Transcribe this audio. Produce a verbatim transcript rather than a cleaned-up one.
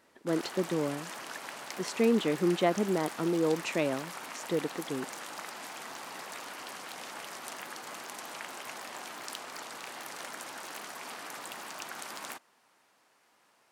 went to the door. The stranger whom Jed had met on the old trail stood at the gate.